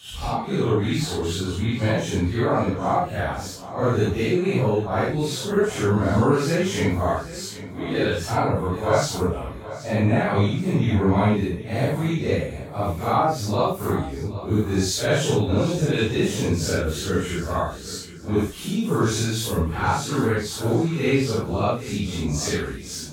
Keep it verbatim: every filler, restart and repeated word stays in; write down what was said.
Popular resources we've mentioned here on the podcast are the Daily Hope Bible Scripture memorization cards. We get a ton of requests for them. And now you can be reminded every day of God's love for you with this special limited edition set of scripture cards with key verses from Pastor Rick's forty Days of Love teaching series.